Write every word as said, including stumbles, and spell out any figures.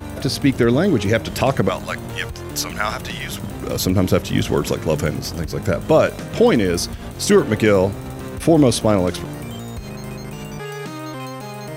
to speak their language. You have to talk about, like, you have to somehow have to use, uh, sometimes have to use words like love handles and things like that. But point is, Stuart McGill, foremost spinal expert.